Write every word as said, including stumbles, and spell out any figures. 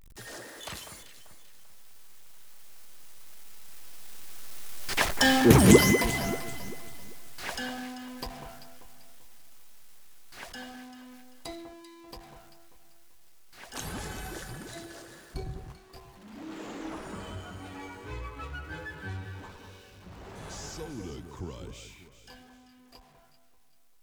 Soda Crush.